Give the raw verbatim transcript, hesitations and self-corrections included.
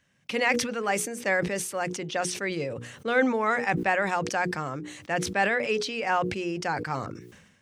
Connect with a licensed therapist selected just for you. Learn more at better help dot com. That's better help dot com.